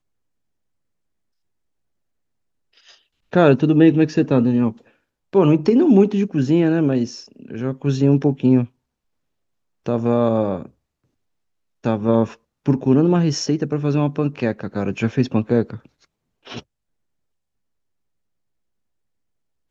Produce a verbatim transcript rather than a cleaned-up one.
Cara, tudo bem? Como é que você tá, Daniel? Pô, não entendo muito de cozinha, né? Mas eu já cozinhei um pouquinho. Tava, tava procurando uma receita pra fazer uma panqueca, cara. Tu já fez panqueca?